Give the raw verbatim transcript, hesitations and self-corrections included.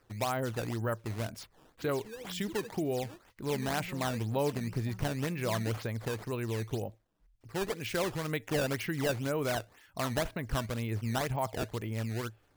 buyers that he represents. So super cool, a little mastermind with Logan because he's kind of ninja on this thing. So it's really, really cool. Before we get into the show, I just want to make uh, make sure you guys know that our investment company is Nighthawk Equity, and we're